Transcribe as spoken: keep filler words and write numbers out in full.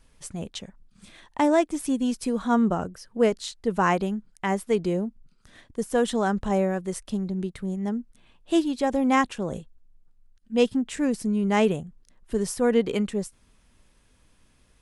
nature. I like to see these two humbugs, which, dividing, as they do, the social empire of this kingdom between them, hate each other naturally, making truce and uniting for the sordid interests